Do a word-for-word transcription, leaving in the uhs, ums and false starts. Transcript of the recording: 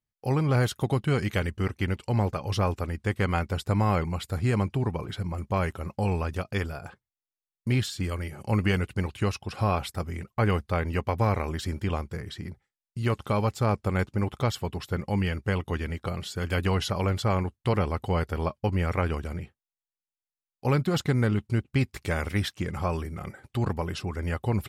Olen lähes koko työikäni pyrkinyt omalta osaltani tekemään tästä maailmasta hieman turvallisemman paikan olla ja elää. Missioni on vienyt minut joskus haastaviin, ajoittain jopa vaarallisiin tilanteisiin, jotka ovat saattaneet minut kasvotusten omien pelkojeni kanssa ja joissa olen saanut todella koetella omia rajojani. Olen työskennellyt nyt pitkään riskien hallinnan, turvallisuuden ja konfliktien